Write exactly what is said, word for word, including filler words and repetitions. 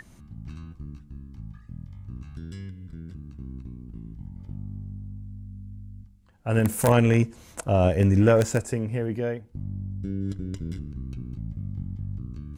And then finally, uh, in the lower setting, here we go.